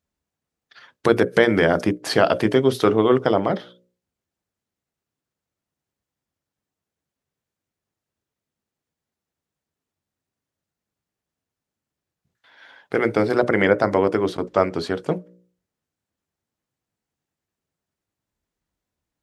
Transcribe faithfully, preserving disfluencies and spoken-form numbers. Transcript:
Pues depende, ¿a ti, si a, a ti te gustó el juego del calamar? Pero entonces la primera tampoco te gustó tanto, ¿cierto?